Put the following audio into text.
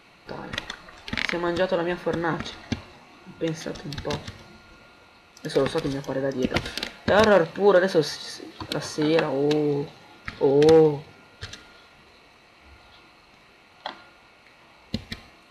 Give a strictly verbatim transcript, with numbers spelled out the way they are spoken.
Dai, si è mangiato la mia fornace. Pensate un po'. Adesso lo so che mi appare da dietro. Terror pure, adesso la sera. Oh. Oh.